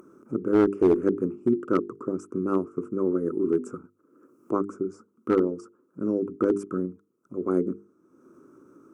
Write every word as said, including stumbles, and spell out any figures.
A barricade had been heaped up across the mouth of Novaya Ulica. Boxes, barrels, an old bed spring, a wagon.